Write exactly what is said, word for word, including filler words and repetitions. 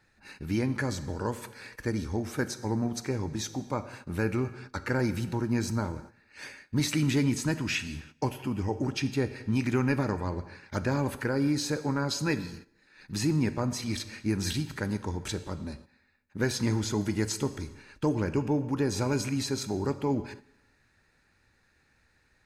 Věnka Zborov, který houfec olomouckého biskupa vedl a kraj výborně znal. Myslím, že nic netuší, odtud ho určitě nikdo nevaroval a dál v kraji se o nás neví. V zimě pancíř jen zřídka někoho přepadne. Ve sněhu jsou vidět stopy. Touhle dobou bude zalezlý se svou rotou